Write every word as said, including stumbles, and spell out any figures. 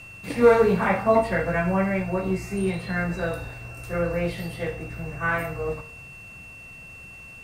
purely high culture, but I'm wondering what you see in terms of the relationship between high and low